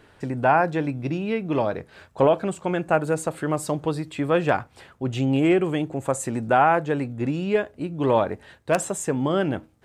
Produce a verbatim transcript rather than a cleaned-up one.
Facilidade, alegria e glória. Coloca nos comentários essa afirmação positiva já. O dinheiro vem com facilidade, alegria e glória. Então essa semana